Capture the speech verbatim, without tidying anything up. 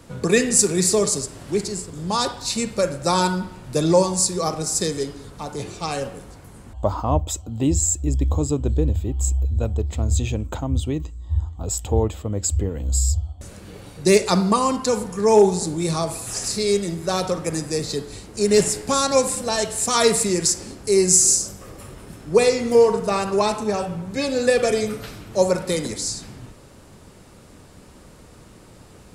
brings resources, which is much cheaper than the loans you are receiving at a higher rate. Perhaps this is because of the benefits that the transition comes with, as told from experience. The amount of growth we have seen in that organization in a span of like five years is way more than what we have been laboring over ten years.